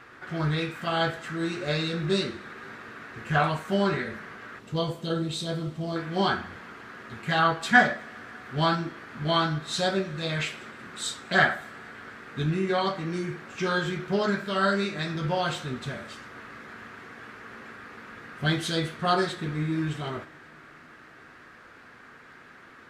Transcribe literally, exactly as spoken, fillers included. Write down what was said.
point eight five three A and B. The California, twelve thirty-seven point one. The Caltech, one seventeen F. The New York and New Jersey Port Authority, and the Boston test. FlameSafe products can be used on a